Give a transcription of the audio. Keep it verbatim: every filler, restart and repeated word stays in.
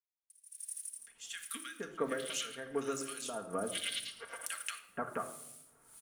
Piszcie w komentarzach, jak możemy się nazwać. Tak, tak.